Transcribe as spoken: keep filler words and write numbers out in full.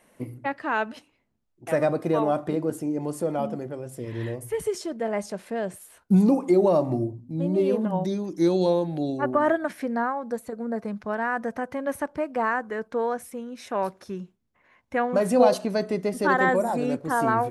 que acabe. Você É muito acaba criando um bom. apego, assim, emocional também pela série, né? Você assistiu The Last of Us? No, eu amo. Meu Menino, Deus, eu amo. agora no final da segunda temporada tá tendo essa pegada. Eu tô assim em choque. Tem um, Mas eu acho que vai ter um terceira temporada, não é parasita lá, um